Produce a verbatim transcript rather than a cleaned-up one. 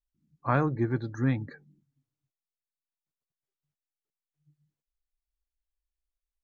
I'll give it a drink.